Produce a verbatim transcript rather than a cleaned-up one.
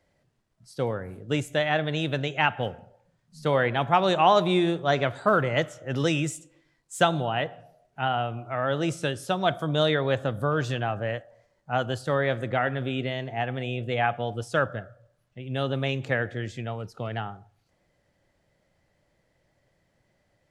story, at least the Adam and Eve and the apple story. Now, probably all of you like have heard it, at least somewhat, um, or at least are somewhat familiar with a version of it, uh, the story of the Garden of Eden, Adam and Eve, the apple, the serpent. You know the main characters, you know what's going on.